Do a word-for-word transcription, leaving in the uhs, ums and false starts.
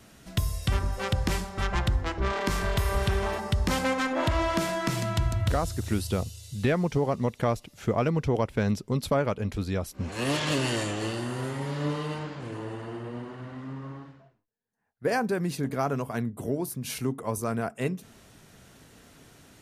Gasgeflüster, der Motorrad-Modcast für alle Motorradfans und Zweiradenthusiasten. Während der Michel gerade noch einen großen Schluck aus seiner End...